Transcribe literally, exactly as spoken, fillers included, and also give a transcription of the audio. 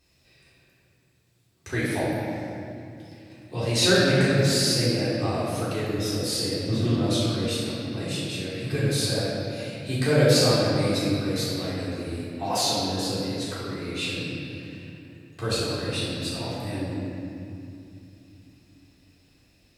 Pre-fall. Well, he certainly could have said uh, forgiveness of sins and restoration of relationship. He could have said, he could have sung Amazing Grace in light of the awesomeness of his creation, personal creation himself. And